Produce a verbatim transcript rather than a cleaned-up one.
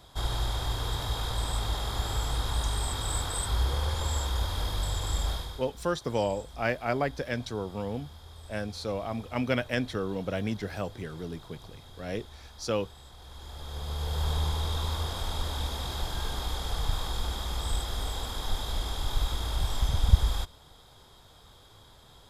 Well, first of all, I, I like to enter a room, and so I'm I'm gonna enter a room, but I need your help here really quickly, right? So